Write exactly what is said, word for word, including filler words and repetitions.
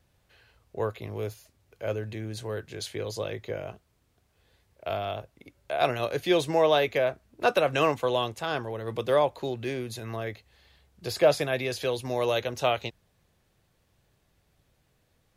working with other dudes where it just feels like, uh, uh, I don't know, it feels more like, uh, not that I've known them for a long time or whatever, but they're all cool dudes, and like discussing ideas feels more like I'm talking